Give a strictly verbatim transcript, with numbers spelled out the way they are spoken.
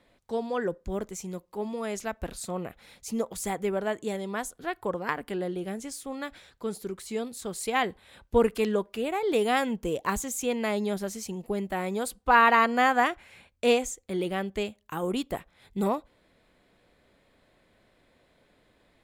cómo lo porte, sino cómo es la persona, sino, o sea, de verdad, y además recordar que la elegancia es una construcción social, porque lo que era elegante hace cien años, hace cincuenta años, para nada es elegante ahorita, ¿no?